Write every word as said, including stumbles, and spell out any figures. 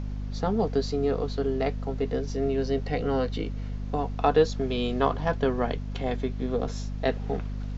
Some of the seniors also lack confidence in using technology, while others may not have the right caregivers at home.